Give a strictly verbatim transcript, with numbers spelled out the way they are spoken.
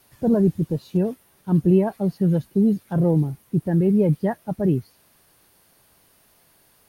Per la Diputació, amplià els seus estudis a Roma i també viatjà a París.